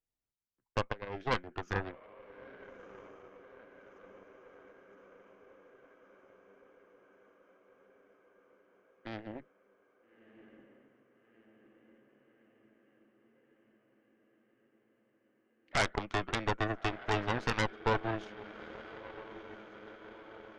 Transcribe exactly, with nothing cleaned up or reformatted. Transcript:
Para pagar os ônibus ali. Uhum. Ah, como tu ainda tens a tua depois, né? Tu podes.